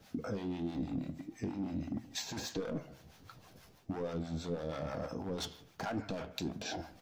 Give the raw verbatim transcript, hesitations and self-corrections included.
a, a sister was uh, was contacted